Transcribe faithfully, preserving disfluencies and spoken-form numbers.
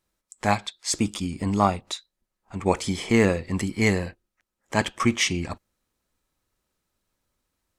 That speak ye in light, and what ye hear in the ear, that preach ye up.